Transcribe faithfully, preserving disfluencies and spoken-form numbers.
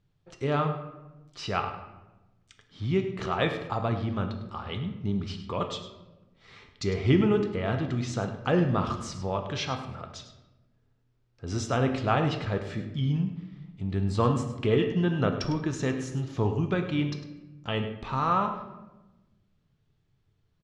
er, tja, hier greift aber jemand ein, nämlich Gott, der Himmel und Erde durch sein Allmachtswort geschaffen hat. Es ist eine Kleinigkeit für ihn, in den sonst geltenden Naturgesetzen vorübergehend ein paar